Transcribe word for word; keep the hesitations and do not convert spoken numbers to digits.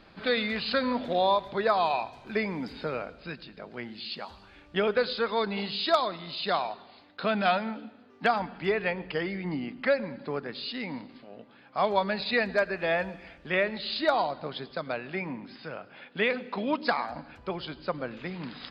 对于生活不要吝啬自己的微笑，有的时候你笑一笑，可能让别人给予你更多的幸福。而我们现在的人连笑都是这么吝啬，连鼓掌都是这么吝啬。